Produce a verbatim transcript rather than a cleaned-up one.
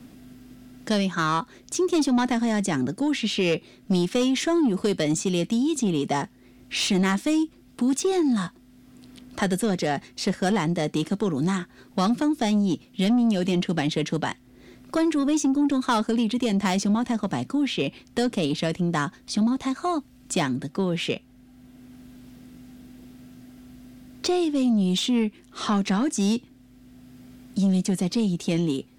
各位好，今天熊猫太后要讲的故事是米菲双语绘本系列第一集里的史纳菲不见了。它的作者是荷兰的迪克·布鲁纳，王芳翻译，人民邮电出版社出版。关注微信公众号和荔枝电台熊猫太后摆故事，都可以收听到熊猫太后讲的故事。这位女士好着急，因为就在这一天里，